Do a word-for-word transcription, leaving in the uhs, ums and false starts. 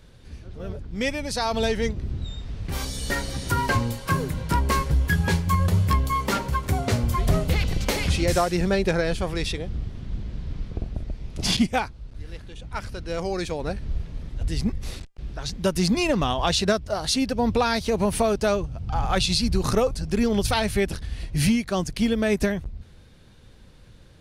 Midden in de samenleving. Zie jij daar die gemeentegrens van Vlissingen? Ja. Die ligt dus achter de horizon, hè? Dat is, dat is, dat is niet normaal. Als je dat uh, ziet op een plaatje, op een foto, uh, als je ziet hoe groot, driehonderdvijfenveertig vierkante kilometer.